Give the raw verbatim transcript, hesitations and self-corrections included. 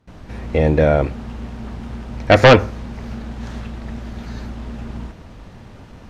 and um, have fun.